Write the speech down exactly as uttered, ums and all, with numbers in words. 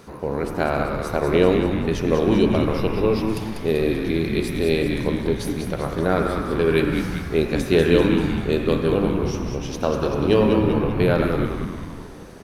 por esta, esta reunión. Es un orgullo para nosotros eh, que este contexto internacional se celebre en Castilla y León, eh, donde bueno, los, los Estados de la Unión, la Unión Europea, la